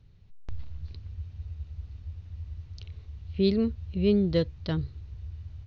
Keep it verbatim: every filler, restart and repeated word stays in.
фильм вендетта